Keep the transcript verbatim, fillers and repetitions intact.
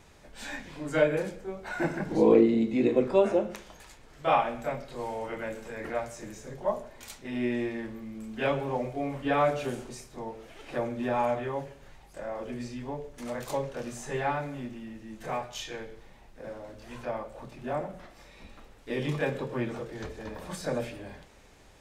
Cosa hai detto? Vuoi dire qualcosa? Bah, intanto ovviamente grazie di essere qua e vi auguro un buon viaggio in questo che è un diario eh, audiovisivo, una raccolta di sei anni di, di tracce eh, di vita quotidiana e l'intento poi lo capirete forse alla fine.